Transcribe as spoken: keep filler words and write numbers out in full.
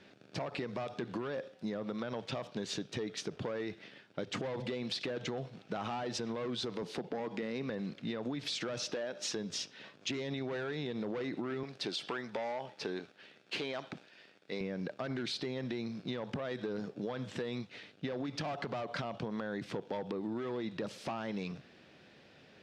talking about the grit, you know, the mental toughness it takes to play a twelve-game schedule, the highs and lows of a football game. And, you know, we've stressed that since January in the weight room to spring ball to camp. And understanding, you know, probably the one thing, you know, we talk about complementary football, but really defining